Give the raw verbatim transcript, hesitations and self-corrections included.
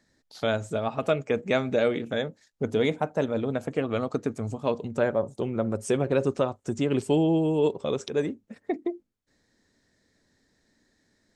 فصراحة كانت جامدة أوي، فاهم؟ كنت بجيب حتى البالونة، فاكر البالونة كنت بتنفخها وتقوم طايرة، وتقوم لما تسيبها كده تطلع تطير لفوق خلاص كده دي.